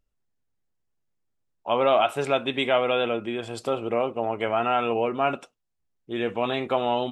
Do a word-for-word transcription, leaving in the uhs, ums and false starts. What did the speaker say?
O, bro, haces la típica, bro, de los vídeos estos, bro, como que van al Walmart y le ponen como un